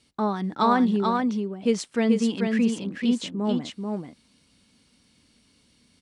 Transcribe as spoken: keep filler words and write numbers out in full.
On, on, on he on went, he went, his frenzy, his frenzy increasing, increasing each moment. Each moment.